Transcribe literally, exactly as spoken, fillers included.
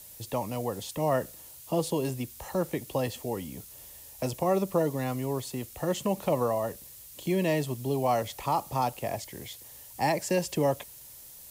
just don't know where to start, Hustle is the perfect place for you. As a part of the program, you'll receive personal cover art, Q and A's with Blue Wire's top podcasters, access to our